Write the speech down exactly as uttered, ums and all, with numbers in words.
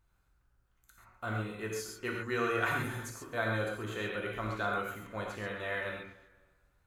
I mean, it's it really. I mean, it's, I know it's cliche, but it comes down to a few points here and there, and